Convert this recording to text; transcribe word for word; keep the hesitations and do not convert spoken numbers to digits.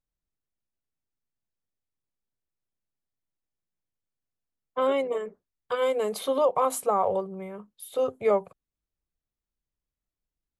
Aynen. Aynen. Sulu asla olmuyor. Su yok.